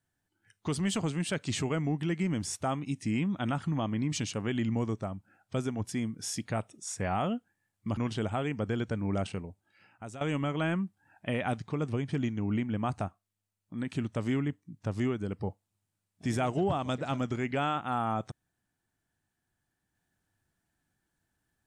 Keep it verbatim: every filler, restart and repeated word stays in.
קוסמים שחושבים שהכישורי מוגלגים הם סתם איטיים, אנחנו מאמינים ששווה ללמוד אותם, ואז הם מוצאים סיכת שיער, מחנול של הארי בדלת הנעולה שלו. אז הארי אומר להם, עד כל הדברים שלי נעולים למטה, כאילו תביאו לי, תביאו את זה לפה. תיזהרו, המד, המדרגה,